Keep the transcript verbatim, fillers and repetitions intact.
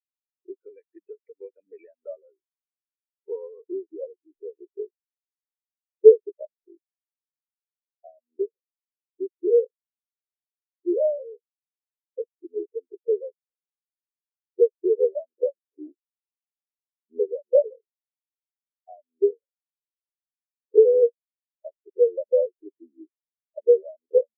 We collected just about a million dollars for radiology services across the country. And this year, we are estimating to collect just over one point two million dollars. And the hospital laboratory fees about one point